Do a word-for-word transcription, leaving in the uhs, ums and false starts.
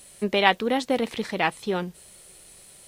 Temperaturas de refrigeración.